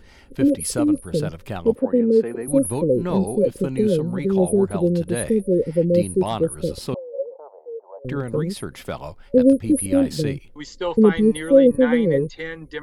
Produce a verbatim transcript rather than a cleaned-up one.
fifty-seven percent of Californians say they would vote no if the Newsom recall were held today. Dean Bonner is Associate Director and Research Fellow at the P P I C. We still find nearly nine in ten